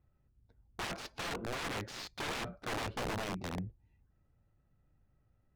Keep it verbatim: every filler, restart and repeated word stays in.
But Fort Roderick stood up for what he believed in.